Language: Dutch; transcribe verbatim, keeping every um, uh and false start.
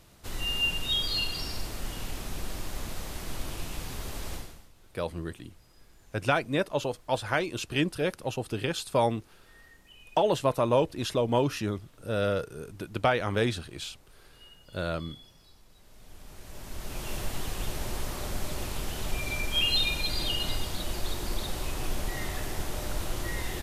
Calvin Ridley. Het lijkt net alsof als hij een sprint trekt, alsof de rest van alles wat daar loopt in slow motion uh, de, erbij aanwezig is. Um,